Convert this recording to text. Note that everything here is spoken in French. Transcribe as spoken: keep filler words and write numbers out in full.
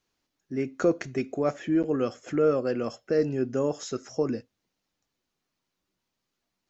Les coques des coiffures, leurs fleurs et leurs peignes d'or se frôlaient.